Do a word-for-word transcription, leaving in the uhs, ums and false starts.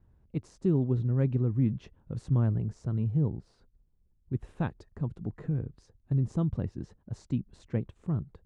It still was an irregular ridge of smiling sunny hills, with fat, comfortable curves, and in some places a steep, straight front.